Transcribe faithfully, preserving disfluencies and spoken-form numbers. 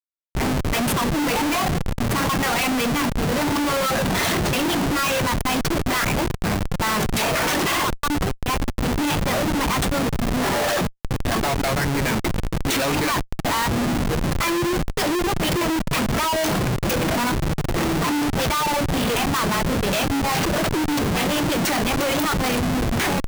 đánh sóng cùng với em biết. Sao ban đầu em đến làm thì đương mơ thấy mình hay và tay chụp lại đấy, và mẹ đỡ nhưng mà ăn cơm đau đau răng như nào đau như nào anh tự nhiên lúc bị thương đau anh thấy đau thì em bảo là thì để em chữa cái lên tiền chuẩn em mới đi học này